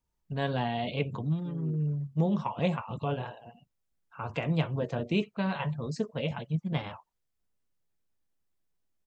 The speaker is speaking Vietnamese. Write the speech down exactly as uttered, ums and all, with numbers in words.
nên là em cũng Ừ. muốn hỏi họ coi là họ cảm nhận về thời tiết có ảnh hưởng sức khỏe họ như thế nào.